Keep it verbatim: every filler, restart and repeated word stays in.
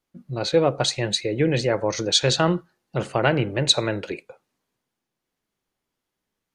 La seva paciència i unes llavors de sèsam el faran immensament ric.